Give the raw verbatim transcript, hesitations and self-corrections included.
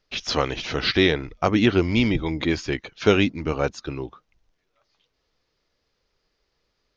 Ich zwar nicht verstehen, aber ihre Mimik und Gestik verrieten bereits genug.